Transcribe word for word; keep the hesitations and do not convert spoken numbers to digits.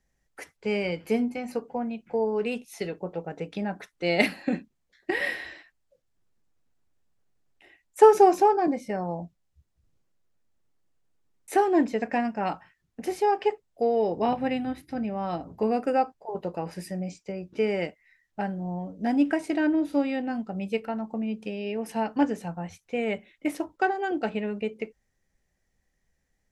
くて、全然そこにこうリーチすることができなくて。そうそうそうなんですよ。そうなんですよ。だからなんか、私は結構ワーホリの人には語学学校とかおすすめしていて、あの、何かしらのそういうなんか身近なコミュニティをさ、まず探して、で、そこからなんか広げて、